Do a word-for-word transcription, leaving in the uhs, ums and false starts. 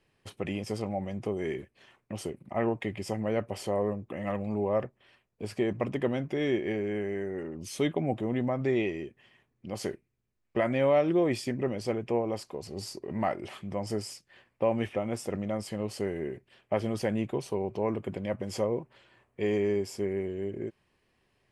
experiencias al momento de, no sé, algo que quizás me haya pasado en, en algún lugar, es que prácticamente eh, soy como que un imán de, no sé, planeo algo y siempre me sale todas las cosas mal. Entonces, todos mis planes terminan haciéndose, haciéndose añicos o todo lo que tenía pensado.